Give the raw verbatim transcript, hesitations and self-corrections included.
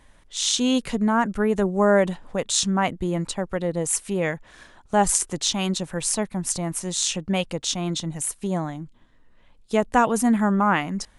She could not breathe a word which might be interpreted as fear, lest the change of her circumstances should make a change in his feeling. Yet that was in her mind.